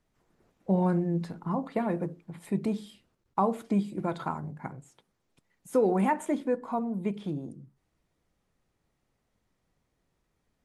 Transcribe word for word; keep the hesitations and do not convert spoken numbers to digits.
und auch ja über, für dich, auf dich übertragen kannst. So, herzlich willkommen, Vicky.